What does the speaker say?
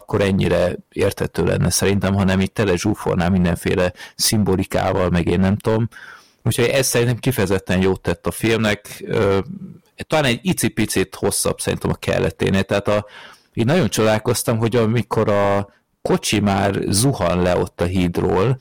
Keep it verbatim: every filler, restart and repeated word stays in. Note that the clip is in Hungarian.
akkor ennyire érthető lenne szerintem, hanem itt tele zsúfolná mindenféle szimbolikával, meg én nem tudom. Úgyhogy ez szerintem kifejezetten jót tett a filmnek, talán egy icipicit hosszabb szerintem a kelleténél, tehát a, így nagyon csodálkoztam, hogy amikor a kocsi már zuhan le ott a hídról,